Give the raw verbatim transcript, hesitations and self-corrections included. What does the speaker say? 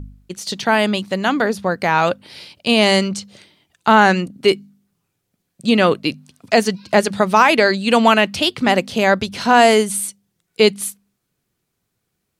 to try and make the numbers work out. And um, the, you know, as a as a provider, you don't want to take Medicare because it's